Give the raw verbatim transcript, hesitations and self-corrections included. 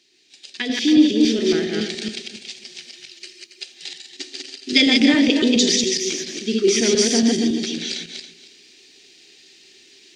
al fine di informarla della grave ingiustizia di cui sono stata vittima.